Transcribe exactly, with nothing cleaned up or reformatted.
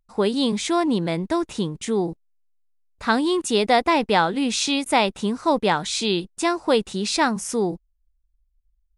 回应说你们都挺住。唐英杰的代表律师在庭后表示将会提上诉。